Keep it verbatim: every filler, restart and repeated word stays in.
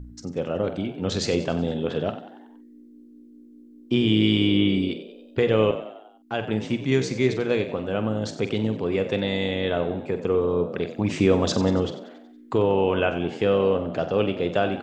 bastante raro aquí. No sé si ahí también lo será. Y... Pero al principio sí que es verdad que cuando era más pequeño podía tener algún que otro prejuicio más o menos con la religión católica y tal, y